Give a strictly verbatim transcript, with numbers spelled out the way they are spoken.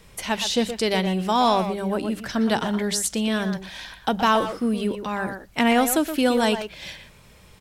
have shifted and evolved, you know, what you've come to understand about who you are. And I also feel like